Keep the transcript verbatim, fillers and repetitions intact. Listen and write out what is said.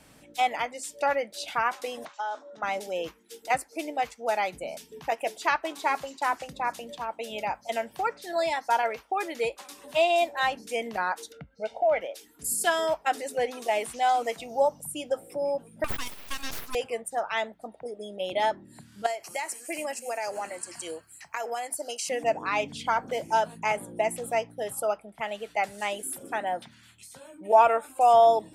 and I just started chopping up my wig. That's pretty much what I did. So I kept chopping, chopping, chopping, chopping, chopping it up. And unfortunately, I thought I recorded it, and I did not record it. So I'm just letting you guys know that you won't see the full perfect wig until I'm completely made up. But that's pretty much what I wanted to do. I wanted to make sure that I chopped it up as best as I could so I can kind of get that nice kind of waterfall